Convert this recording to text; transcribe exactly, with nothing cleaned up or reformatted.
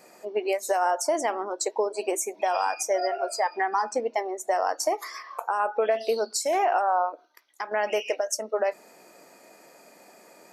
Ingredients দেওয়া আছে, যেমন হচ্ছে কোজিক অ্যাসিড দেওয়া আছে, দেন হচ্ছে আপনার মাল্টিভিটামিনস দেওয়া আছে। প্রোডাক্টটি হচ্ছে আপনারা দেখতে পাচ্ছেন প্রোডাক্ট